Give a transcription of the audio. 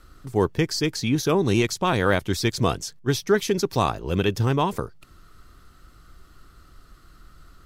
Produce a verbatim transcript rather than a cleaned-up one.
For Pick six use only. Expire after six months. Restrictions apply. Limited time offer.